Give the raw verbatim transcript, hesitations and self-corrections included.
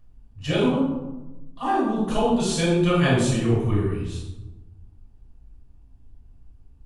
Gentlemen, I will condescend to answer your queries.